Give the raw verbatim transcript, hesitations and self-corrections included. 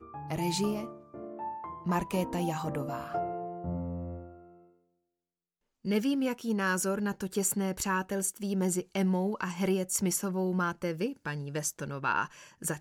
Režie Markéta Jahodová. Nevím, jaký názor na to těsné přátelství mezi Emmou a Harriet Smithovou máte vy, paní Westonová,